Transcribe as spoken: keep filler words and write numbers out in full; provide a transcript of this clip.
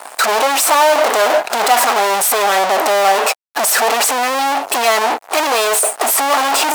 sweeter side, but they're, they're definitely in C line, but they're like a sweeter C line. And anyways, so on two